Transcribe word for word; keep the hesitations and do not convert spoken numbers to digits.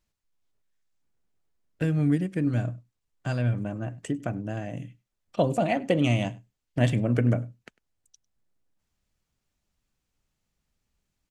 เออมันไม่ได้เป็นแบบอะไรแบบนั้นอะที่ปั่นได้ของฝั่งแอปเป็นไงอะหมายถึงมันเป็นแบบ